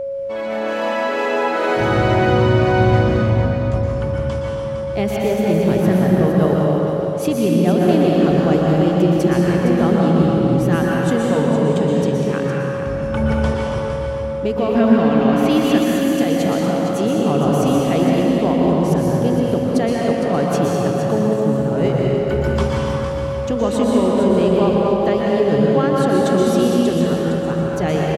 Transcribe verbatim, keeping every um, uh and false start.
S B S 電台新聞報導，涉嫌有欺凌行為而被調查嘅香港議員胡薩宣布退出政壇。美國向俄羅斯實施制裁，指俄羅斯喺英國用神經毒劑毒害前特工婦女。中國宣布對美國第二輪關稅措施進行反制。